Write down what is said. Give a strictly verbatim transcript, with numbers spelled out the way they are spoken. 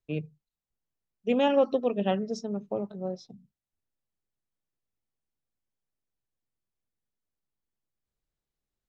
Y dime algo tú, porque realmente se me fue lo que iba a decir.